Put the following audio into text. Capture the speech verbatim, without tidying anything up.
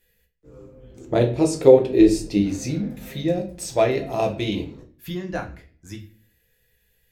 Mein Passcode ist die sieben vier zwei A B. Vielen Dank. Sie